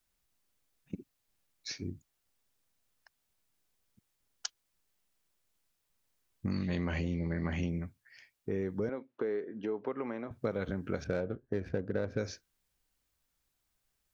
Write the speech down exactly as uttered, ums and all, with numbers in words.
Sí, mm, me imagino, me imagino. Eh, bueno, pues yo por lo menos para reemplazar esas grasas